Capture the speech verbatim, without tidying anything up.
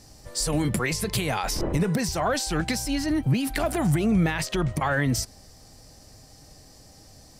So embrace the chaos. In the Bizarre Circus season, we've got the Ringmaster Barnes.